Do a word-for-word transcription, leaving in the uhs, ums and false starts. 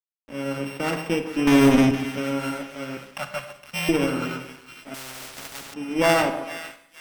euh, ça c'est que euh, euh, capacité euh, à pouvoir